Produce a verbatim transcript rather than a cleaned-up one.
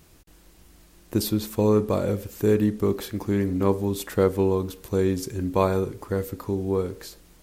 This was followed by over thirty books including novels, travelogues, plays, and biographical works.